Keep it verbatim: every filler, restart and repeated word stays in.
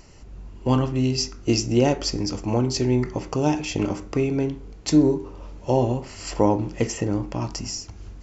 One of these is the absence of monitoring of collection of payments to or from external parties.